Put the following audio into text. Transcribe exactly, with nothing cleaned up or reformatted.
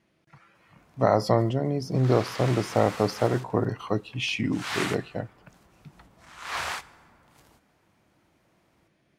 و از آنجا نیز این داستان به سرتاسر کره خاکی شیوع پیدا کرد.